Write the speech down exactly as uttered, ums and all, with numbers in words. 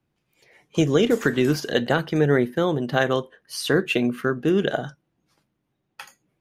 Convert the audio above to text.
He later produced a documentary film entitled "Searching for Buddha".